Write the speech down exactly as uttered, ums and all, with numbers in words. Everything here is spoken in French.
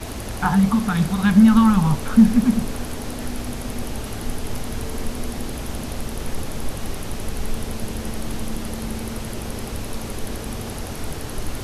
Ah les copains, il faudrait venir dans l'Europe.